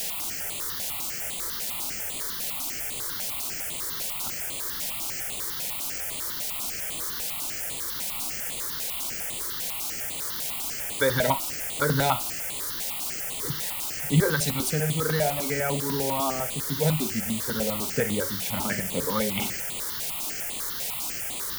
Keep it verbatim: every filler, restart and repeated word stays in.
Però, guarda, io la situazione surreale che auguro a tutti quanti è di vincere la lotteria, sinceramente, poi